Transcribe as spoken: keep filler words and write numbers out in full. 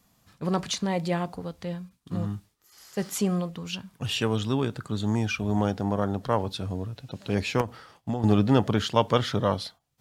Вона починає дякувати. Ну, угу. Це цінно дуже. А ще важливо, я так розумію, що ви маєте моральне право це говорити. Тобто, якщо, умовно, людина прийшла перший раз,